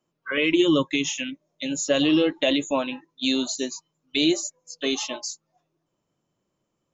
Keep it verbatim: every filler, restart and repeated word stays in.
Radiolocation in cellular telephony uses base stations.